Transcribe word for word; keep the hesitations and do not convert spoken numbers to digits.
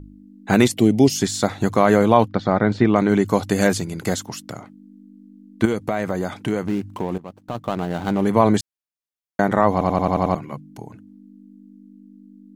Hän istui bussissa, joka ajoi Lauttasaaren sillan yli kohti Helsingin keskustaa. Työpäivä ja työviikko olivat takana ja hän oli valmis rauhan loppuun.